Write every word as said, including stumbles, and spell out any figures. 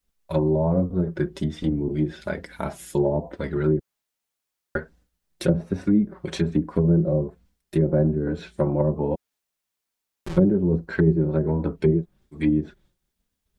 A lot of like the D C movies like have flopped like really hard. Justice League, which is the equivalent of the Avengers from Marvel. Avengers was crazy. It was like one of the biggest movies